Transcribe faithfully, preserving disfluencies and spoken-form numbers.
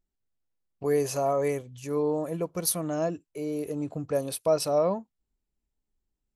Pues a ver, yo en lo personal, eh, en mi cumpleaños pasado,